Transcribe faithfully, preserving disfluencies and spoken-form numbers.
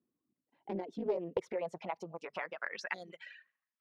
and that human experience of connecting with your caregivers. And